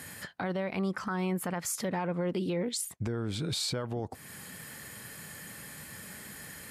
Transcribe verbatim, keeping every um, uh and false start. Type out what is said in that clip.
Are there any clients that have stood out over the years? There's several.